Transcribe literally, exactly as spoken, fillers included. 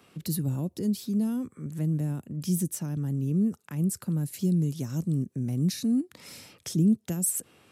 Gibt es überhaupt in China, wenn wir diese Zahl mal nehmen, eins Komma vier Milliarden Menschen? Klingt das